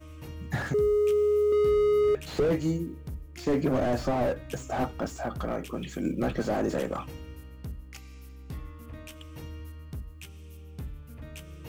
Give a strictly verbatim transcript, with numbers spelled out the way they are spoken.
شاقي شاقي صار استحق استحق انه يكون في المركز عالي زي ده.